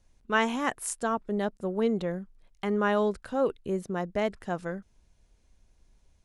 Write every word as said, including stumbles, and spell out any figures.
My hat's stoppin' up the winder, and my old coat is my bed cover.